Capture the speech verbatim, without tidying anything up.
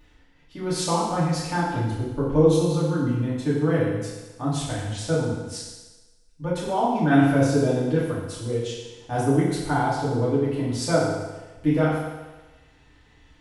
He was sought by his captains with proposals of remunerative raids on Spanish settlements. But to all he manifested an indifference which, as the weeks passed and the weather became settled, begot